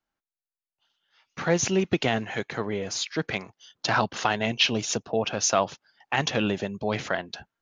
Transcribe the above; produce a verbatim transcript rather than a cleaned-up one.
Presley began her career stripping to help financially support herself and her live-in boyfriend.